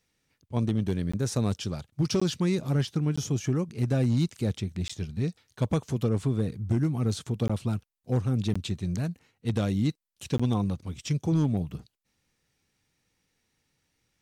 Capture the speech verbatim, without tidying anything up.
Pandemi döneminde sanatçılar. Bu çalışmayı araştırmacı sosyolog Eda Yiğit gerçekleştirdi. Kapak fotoğrafı ve bölüm arası fotoğraflar Orhan Cemçetin'den. Eda Yiğit kitabını anlatmak için konuğum oldu.